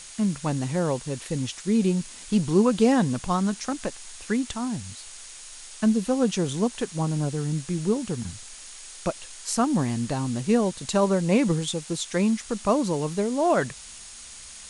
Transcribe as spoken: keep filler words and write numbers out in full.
And when the herald had finished reading, he blew again upon the trumpet three times. And the villagers looked at one another in bewilderment. But some ran down the hill to tell their neighbors of the strange proposal of their lord.